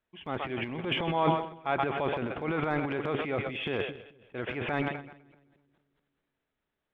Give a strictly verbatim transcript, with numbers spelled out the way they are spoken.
مسیر جنوب به شمال، حد فاصله پل زنگوله تا سیاه‌پیشه، ترافیک سنگین.